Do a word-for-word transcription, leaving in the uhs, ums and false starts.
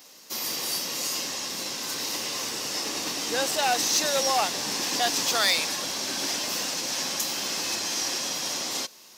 Just out of sheer luck, catch a train.